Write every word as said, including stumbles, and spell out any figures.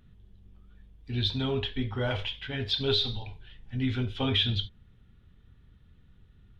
It is known to be graft transmissible and even functions